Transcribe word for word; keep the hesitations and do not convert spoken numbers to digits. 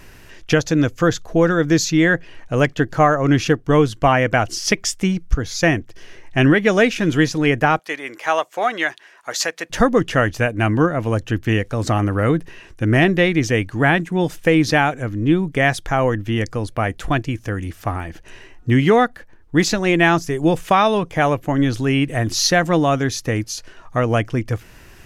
Just in the first quarter of this year, electric car ownership rose by about sixty percent. And regulations recently adopted in California are set to turbocharge that number of electric vehicles on the road. The mandate is a gradual phase-out of new gas-powered vehicles by twenty thirty-five. New York recently announced it will follow California's lead, and several other states are likely to